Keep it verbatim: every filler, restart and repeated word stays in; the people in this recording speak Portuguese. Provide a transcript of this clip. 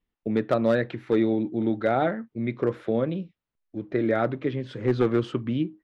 o Metanoia, que foi o, o lugar, o microfone, o telhado que a gente resolveu subir